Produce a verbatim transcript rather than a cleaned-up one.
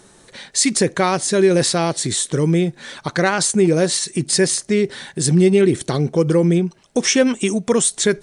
Sice káceli lesáci stromy a krásný les i cesty změnili v tankodromy, ovšem i uprostřed